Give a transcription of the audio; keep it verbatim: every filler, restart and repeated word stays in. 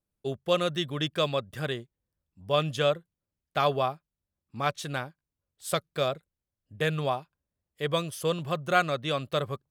ଉପନଦୀଗୁଡ଼ିକ ମଧ୍ୟରେ ବଞ୍ଜର୍, ତାୱା, ମାଚ୍‌ନା, ଶକ୍କର୍, ଡେନ୍ୱା ଏବଂ ସୋନ୍‌ଭଦ୍ରା ନଦୀ ଅନ୍ତର୍ଭୁକ୍ତ ।